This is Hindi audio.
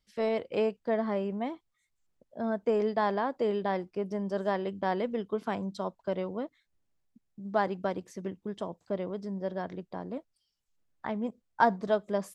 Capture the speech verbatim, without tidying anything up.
फिर एक कढ़ाई में अ, तेल डाला, तेल डाल के जिंजर गार्लिक डाले, बिल्कुल फाइन चॉप करे हुए, बारीक बारीक से बिल्कुल चॉप करे हुए जिंजर गार्लिक डाले। आई I मीन mean, अदरक लहसुन